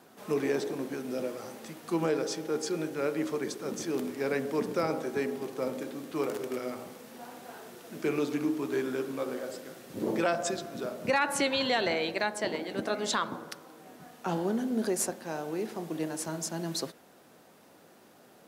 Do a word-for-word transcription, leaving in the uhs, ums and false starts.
non riescono più ad andare avanti. Com'è la situazione della riforestazione, che era importante ed è importante tuttora per, la, per lo sviluppo del Madagascar. Grazie, scusate. Grazie mille a lei, grazie a lei, glielo traduciamo. Ahoana ny resaka hoe fambolena zany zany amin'izao